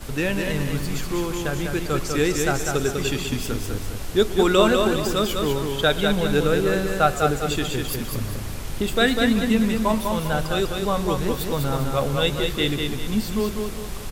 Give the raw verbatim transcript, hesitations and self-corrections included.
مدرن امروزیش رو شبیه به تاکسی‌های صد سال پیشش می‌سازه. یه کلاه پلیساش رو شبیه مدل‌های صد سال پیشش می‌کنه. کشوری که میگه میخوام سنت‌های خوبم رو حفظ کنم و اونایی که خیلی خوب نیست رو